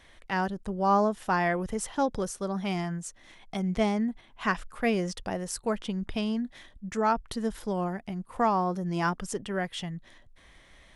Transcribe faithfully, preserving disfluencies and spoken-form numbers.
out at the wall of fire with his helpless little hands, and then, half crazed by the scorching pain, dropped to the floor and crawled in the opposite direction,